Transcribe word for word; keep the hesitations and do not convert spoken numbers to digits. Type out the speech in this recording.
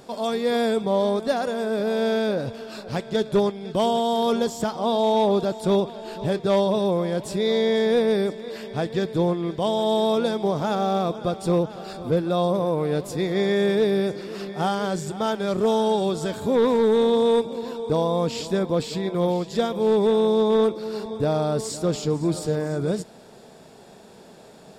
آیه مادره اگه دنبال سعادت و هدایتی، اگه دنبال محبت و ولایتی، از من روز خوب داشته باشین و جوون دستاشو بوسه بزن.